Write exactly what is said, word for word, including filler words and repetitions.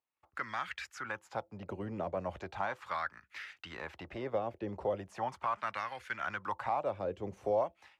Gemacht. Zuletzt hatten die Grünen aber noch Detailfragen. Die F D P warf dem Koalitionspartner daraufhin eine Blockadehaltung vor.